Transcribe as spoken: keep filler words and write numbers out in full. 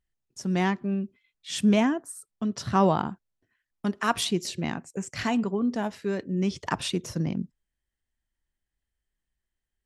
zu merken, Schmerz und Trauer und Abschiedsschmerz ist kein Grund dafür, nicht Abschied zu nehmen.